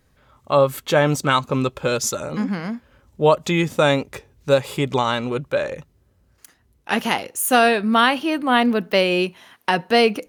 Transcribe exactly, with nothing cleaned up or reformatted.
of James Malcolm the person, mm-hmm. what do you think the headline would be? Okay, so my headline would be a big